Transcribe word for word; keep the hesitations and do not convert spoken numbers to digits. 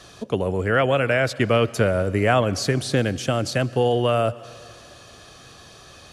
Local level here. I wanted to ask you about uh, the Alan Simpson and Sean Semple uh,